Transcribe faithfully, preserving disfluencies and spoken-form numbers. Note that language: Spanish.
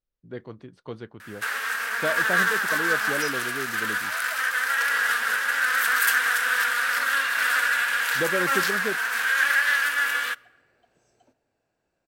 de consecutivas. O sea, esta gente saca la divertida de los logros de League of Legends. No, pero es que